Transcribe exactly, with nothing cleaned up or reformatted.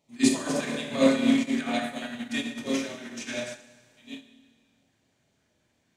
As far as technique goes, you use your diaphragm. You didn't push under your chest.